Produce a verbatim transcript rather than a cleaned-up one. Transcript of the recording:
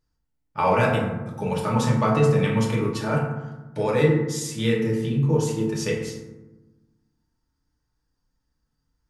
Ahora, em- como estamos empates, tenemos que luchar por el siete cinco o siete seis.